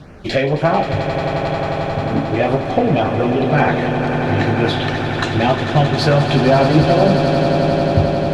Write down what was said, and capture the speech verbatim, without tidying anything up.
Tabletop. We have a pole mount built in the back. You can just mount the pump itself to the I V pedal.